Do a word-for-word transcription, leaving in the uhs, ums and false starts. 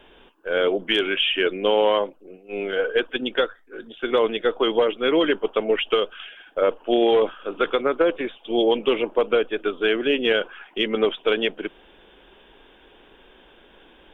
э, убежище, но это никак не сыграло никакой важной роли, потому что э, по законодательству он должен подать это заявление именно в стране